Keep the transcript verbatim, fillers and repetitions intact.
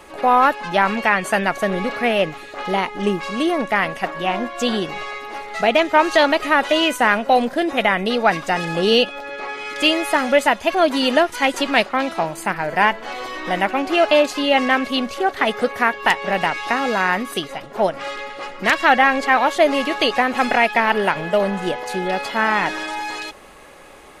ควอดย้ำการสนับสนุนยูเครนและหลีกเลี่ยงการขัดแย้งจีนไบเดนพร้อมเจอแมคคาร์ธีสางปมขึ้นเพดานหนี้วันจันทร์นี้จีนสั่งบริษัทเทคโนโลยีเลิกใช้ชิปไมครอนของสหรัฐและนักท่องเที่ยวเอเชียนำทีมเที่ยวไทยคึกคักแต่ระดับเก้าล้านสี่แสนคนนักข่าวดังชาวออสเตรเลียยุติการทำรายการหลังโดนเหยียดเชื้อชาติ